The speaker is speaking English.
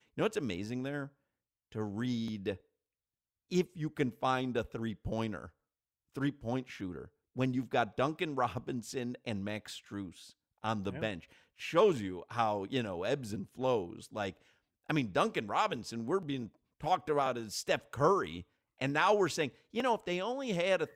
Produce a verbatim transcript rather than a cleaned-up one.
You know what's amazing there? To read if you can find a three-pointer, three-point shooter, when you've got Duncan Robinson and Max Strus on the yeah. bench. Shows you how, you know, ebbs and flows. Like, I mean, Duncan Robinson, we're being talked about as Steph Curry, and now we're saying, you know, if they only had a